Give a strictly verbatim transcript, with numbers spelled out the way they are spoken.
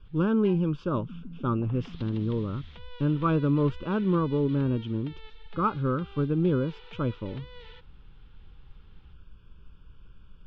Lanley himself found the Hispaniola, and by the most admirable management got her for the merest trifle.